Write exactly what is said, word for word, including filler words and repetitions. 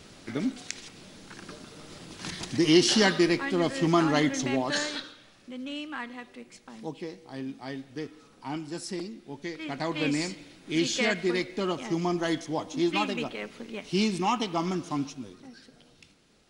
The Asia Director of Human Rights Watch. The name I'll have to expunge. Okay, I'll, I'll, they, I'm just saying, okay, please, cut out the name. Asia Director of yes. Human Rights Watch. He is not a, careful, yes. he is not a government functionary.